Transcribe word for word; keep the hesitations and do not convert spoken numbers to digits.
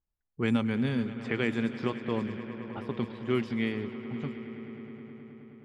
왜냐면은 제가 예전에 들었던 봤었던 구절 중에 엄청